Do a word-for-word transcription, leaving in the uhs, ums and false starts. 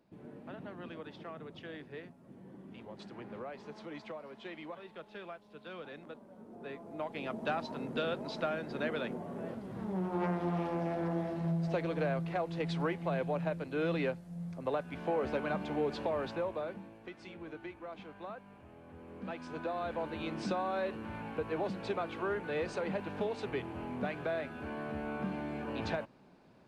I don't know really what he's trying to achieve here. He wants to win the race. That's what he's trying to achieve. He well, he's got two laps to do it in, but they're knocking up dust and dirt and stones and everything. Let's take a look at our Caltex replay of what happened earlier on the lap before as they went up towards Forest Elbow. Fitzy with a big rush of blood. Makes the dive on the inside, but there wasn't too much room there, so he had to force a bit. Bang, bang. He tapped.